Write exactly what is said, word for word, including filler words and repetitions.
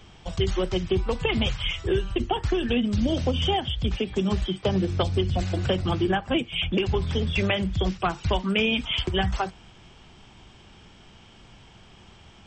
doit être développée, mais euh, c'est pas que le mot recherche qui fait que nos systèmes de santé sont complètement délabrés. Les ressources humaines ne sont pas formées, l'infrastructure